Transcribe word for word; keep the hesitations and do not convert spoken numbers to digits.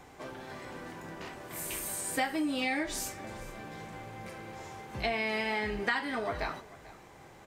Seven years, and that didn't work out.